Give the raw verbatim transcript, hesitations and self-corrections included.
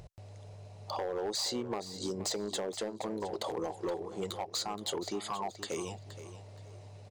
何老師問現正在將軍澳桃樂路勸學生早啲返屋企